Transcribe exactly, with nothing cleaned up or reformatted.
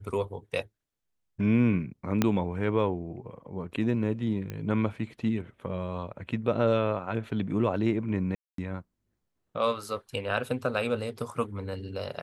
تروح وبتاع. امم عنده موهبة و... واكيد النادي نما فيه كتير، فاكيد بقى عارف اللي بيقولوا عليه ابن النادي يعني. اه بالظبط، يعني عارف انت اللعيبه اللي هي بتخرج من